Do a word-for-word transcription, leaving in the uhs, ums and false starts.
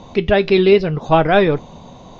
gyda'i gilydd yn chwarae wrth